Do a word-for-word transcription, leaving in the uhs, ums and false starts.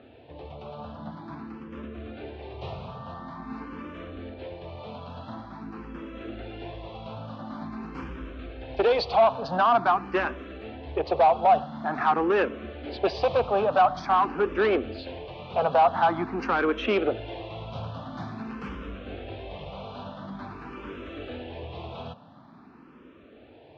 Today's talk is not about death. It's about life and how to live, specifically about childhood dreams and about how you can try to achieve them.